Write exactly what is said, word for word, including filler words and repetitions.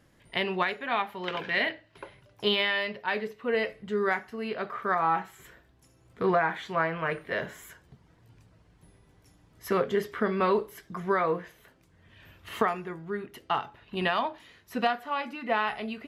and wipe it off a little bit. And I just put it directly across the lash line like this. So it just promotes growth from the root up, you know? So that's how I do that, and you can